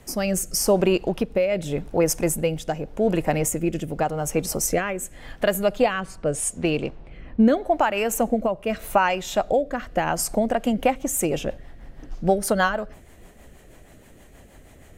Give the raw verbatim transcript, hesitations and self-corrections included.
Sobre o que pede o ex-presidente da República nesse vídeo divulgado nas redes sociais, trazendo aqui aspas dele. Não compareçam com qualquer faixa ou cartaz contra quem quer que seja. Bolsonaro